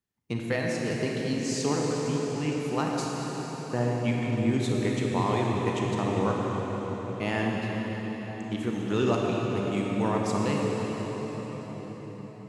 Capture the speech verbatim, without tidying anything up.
In fantasy, I think he's sort of a deep league flex that you can use. He'll get you volume, he'll get you a ton of work. And if you're really lucky, like you were on Sunday,